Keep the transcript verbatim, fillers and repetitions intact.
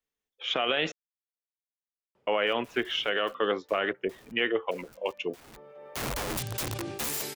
Szaleństwo działających, szeroko rozwartych, nieruchomych oczu.